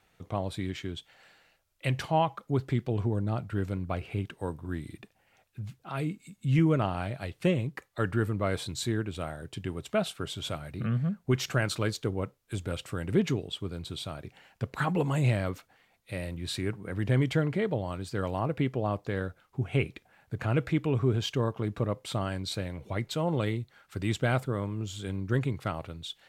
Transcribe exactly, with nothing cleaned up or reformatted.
policy issues, and talk with people who are not driven by hate or greed. I, you and I, I think, are driven by a sincere desire to do what's best for society, mm-hmm. which translates to what is best for individuals within society. The problem I have, and you see it every time you turn cable on, is there are a lot of people out there who hate. The kind of people who historically put up signs saying whites only for these bathrooms and drinking fountains